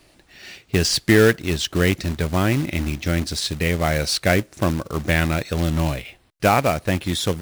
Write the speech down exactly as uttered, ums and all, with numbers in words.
His spirit is great and divine, and he joins us today via Skype from Urbana, Illinois. Dada, thank you so